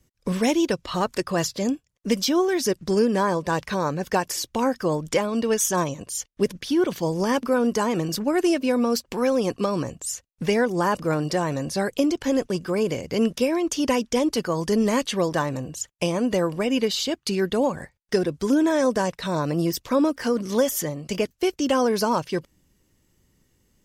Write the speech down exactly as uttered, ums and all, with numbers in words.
Ready to pop the question? The jewelers at Blue Nile dot com have got sparkle down to a science with beautiful lab-grown diamonds worthy of your most brilliant moments. Their lab-grown diamonds are independently graded and guaranteed identical to natural diamonds, and they're ready to ship to your door. Go to Blue Nile dot com and use promo code LISTEN to get fifty dollars off your